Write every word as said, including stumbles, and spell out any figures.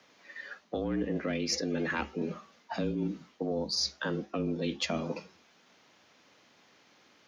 Born and raised in Manhattan, Holm was an only child.